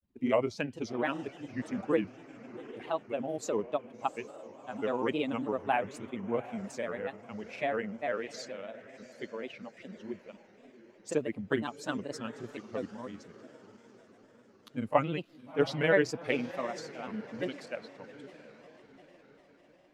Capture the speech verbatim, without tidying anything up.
the other centres around the computing grid to help them also adopt Puppet. And there are already a number of labs that have been working in this area, and we're sharing various uh, configuration options with them so they can bring up some of the scientific code more easily. And finally, there are some areas of pain for us um, Linux desktop.